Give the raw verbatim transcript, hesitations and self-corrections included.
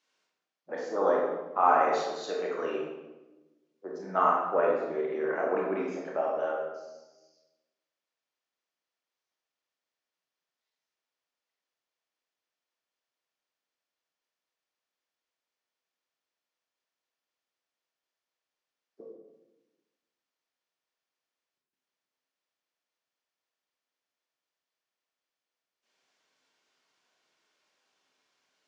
And I feel like I specifically is not quite as good here. How- What do you, what do you think about that?